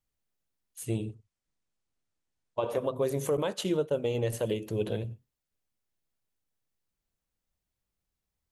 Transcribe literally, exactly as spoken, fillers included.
sim. Pode ser uma coisa informativa também nessa leitura, né?